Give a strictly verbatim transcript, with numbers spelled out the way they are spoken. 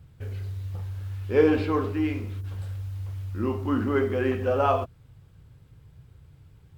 El sortim, lo pujo en carita là.